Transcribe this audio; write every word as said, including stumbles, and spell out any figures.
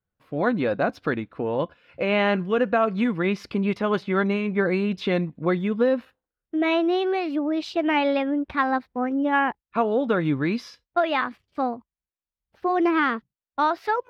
California. That's pretty cool. And what about you, Reese? Can you tell us your name, your age, and where you live? My name is Wish, and I live in California. How old are you, Reese? Oh, yeah, four. Four and a half. Also,